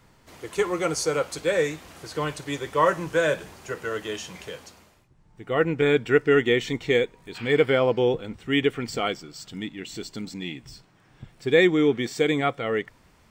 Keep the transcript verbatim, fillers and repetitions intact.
The kit we're going to set up today is going to be the Garden Bed Drip Irrigation Kit. The Garden Bed Drip Irrigation Kit is made available in three different sizes to meet your system's needs. Today we will be setting up our